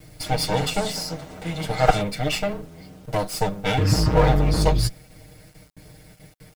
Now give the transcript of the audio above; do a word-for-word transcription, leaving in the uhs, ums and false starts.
researchers to have the intuition that some base or even substance